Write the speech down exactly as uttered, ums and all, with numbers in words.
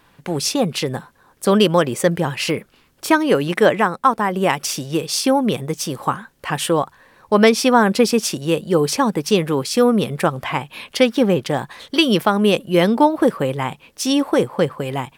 不限制呢？总理莫里森表示，将有一个让澳大利亚企业休眠的计划。他说，我们希望这些企业有效地进入休眠状态，这意味着另一方面员工会回来，机会会回来，